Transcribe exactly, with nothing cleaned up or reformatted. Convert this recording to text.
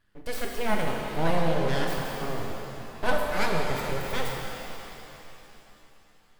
disappearing, boiling mass of food. Both animals do